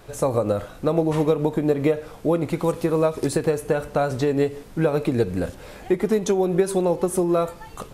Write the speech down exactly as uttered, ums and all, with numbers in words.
салганар. Намулугар бу күннәргә он ике квартиралык өсәтәстәк таз җәне үләгә килдерделәр. икенче он беш он алты сыллык